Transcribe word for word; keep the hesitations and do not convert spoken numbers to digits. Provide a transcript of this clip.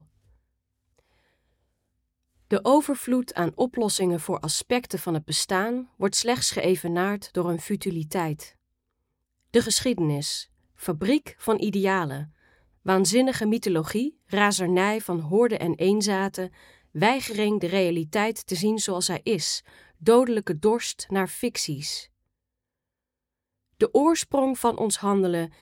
De overvloed aan oplossingen voor aspecten van het bestaan wordt slechts geëvenaard door een futiliteit. De geschiedenis, fabriek van idealen, waanzinnige mythologie, razernij van hoorden en eenzaten, weigering de realiteit te zien zoals zij is, dodelijke dorst naar ficties. De oorsprong van ons handelen